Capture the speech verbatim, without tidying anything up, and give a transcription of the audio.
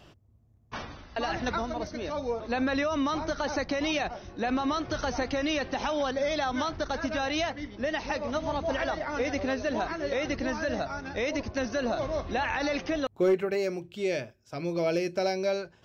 لا احنا بهم رسميه. لما اليوم منطقه سكنيه لما منطقه سكنيه تحول الى منطقه تجاريه لنا حق نظره في الاعلام. ايدك نزلها ايدك نزلها ايدك تنزلها لا على الكل. குவைட்டுடைய முக்கிய சமூக வலைத்தளங்கள்